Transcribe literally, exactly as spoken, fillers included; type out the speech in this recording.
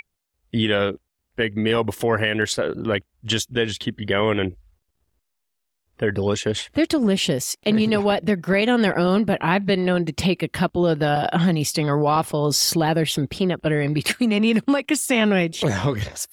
eat a big meal beforehand or so, like just they just keep you going, and they're delicious. They're delicious. And you know what? They're great on their own, but I've been known to take a couple of the Honey Stinger waffles, slather some peanut butter in between, and eat them like a sandwich. Oh, yes.